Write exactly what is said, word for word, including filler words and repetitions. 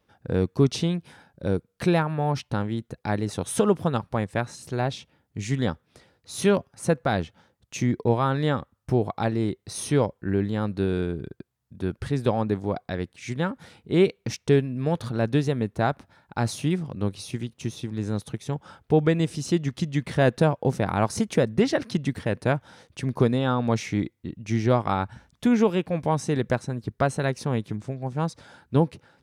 euh, coaching, euh, clairement, je t'invite à aller sur solopreneur.fr slash Julien. Sur cette page, tu auras un lien pour aller sur le lien de, de prise de rendez-vous avec Julien et je te montre la deuxième étape à suivre. Donc, il suffit que tu suives les instructions pour bénéficier du kit du créateur offert. Alors, si tu as déjà le kit du créateur, tu me connais, hein, moi, je suis du genre à toujours récompenser les personnes qui passent à l'action et qui me font confiance. Donc,